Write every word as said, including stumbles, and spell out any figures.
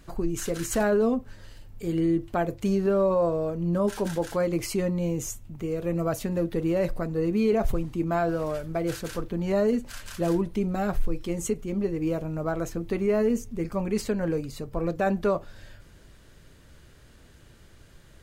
judicializado. El partido no convocó a elecciones de renovación de autoridades cuando debiera, fue intimado en varias oportunidades. La última fue que en septiembre debía renovar las autoridades, del Congreso no lo hizo. Por lo tanto,